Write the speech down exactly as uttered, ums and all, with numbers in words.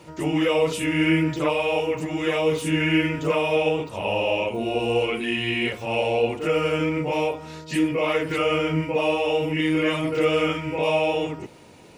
主要寻找，主要寻找他国的好珍宝，敬拜珍宝，明亮珍宝。